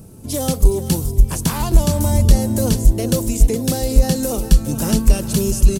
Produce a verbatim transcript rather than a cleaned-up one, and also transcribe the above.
Jogo, as I know my tentos, they no fit stain my yellow. You can't catch me sleep.